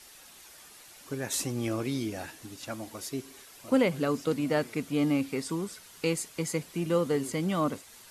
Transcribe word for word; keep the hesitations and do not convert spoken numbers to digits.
¿Cuál es la autoridad que tiene Jesús? Es ese estilo del Señor.